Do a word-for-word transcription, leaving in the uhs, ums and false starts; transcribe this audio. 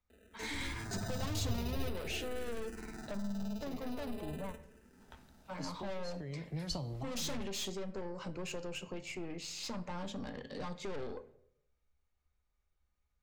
所以当时因为我是嗯半工半读嘛，然后因为剩余的时间都很多时候都是会去上班什么，然后就